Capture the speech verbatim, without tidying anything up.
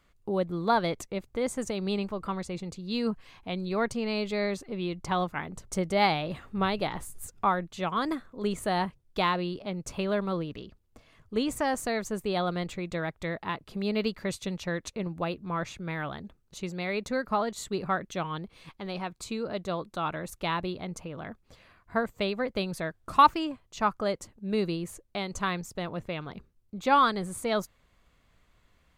would love it if this is a meaningful conversation to you and your teenagers if you'd tell a friend. Today, my guests are John, Lisa, Gabby, and Taylor Malidi. Lisa serves as the elementary director at Community Christian Church in White Marsh, Maryland. She's married to her college sweetheart, John, and they have two adult daughters, Gabby and Taylor. Her favorite things are coffee, chocolate, movies, and time spent with family. John is a sales